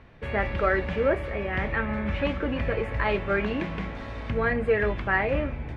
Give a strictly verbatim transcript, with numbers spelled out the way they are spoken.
That gorgeous. Ayan. Ang shade ko dito is Ivory one oh five.